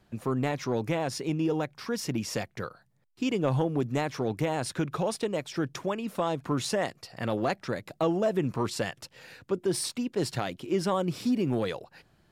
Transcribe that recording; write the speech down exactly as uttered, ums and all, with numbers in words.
and for natural gas in the electricity sector. Heating a home with natural gas could cost an extra twenty-five percent and electric eleven percent. But the steepest hike is on heating oil.